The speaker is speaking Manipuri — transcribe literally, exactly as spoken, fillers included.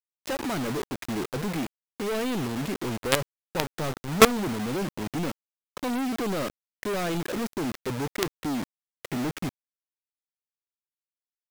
ꯆꯞ ꯃꯥꯟꯅꯕ ꯎꯀꯤꯜ ꯑꯗꯨꯒꯤ ꯋꯥꯌꯦꯜꯂꯣꯟꯒꯤ ꯑꯣꯏꯕ ꯄꯥꯎꯇꯥꯛ ꯂꯧꯕꯅ ꯃꯔꯝ ꯑꯣꯏꯗꯨꯅ ꯈꯪꯍꯧꯗꯅ ꯀ꯭ꯂꯥꯏꯟꯠ ꯑꯃꯁꯨꯡ ꯑꯦꯗꯚꯣꯀꯦꯠꯀꯤ ꯊꯦꯡꯅꯈꯤ꯫